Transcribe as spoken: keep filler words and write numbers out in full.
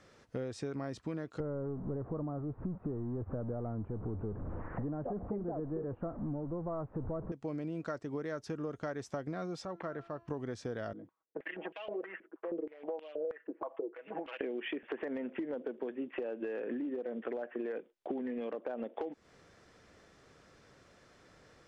Se mai spune că reforma justiției este abia la începuturi. Din acest punct de vedere, Moldova se poate pomeni în categoria țărilor care stagnează sau care fac progrese reale? Principalul risc pentru Moldova nu este faptul că nu va reuși să se mențină pe poziția de lider în relațiile cu Uniunea Europeană.